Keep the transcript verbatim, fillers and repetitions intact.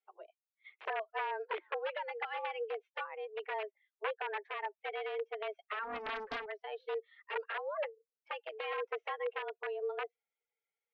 with. So um, we're going to go ahead and get started because we're going to try to fit it into this hour-long conversation. Um, I want to take it down to Southern California. Melissa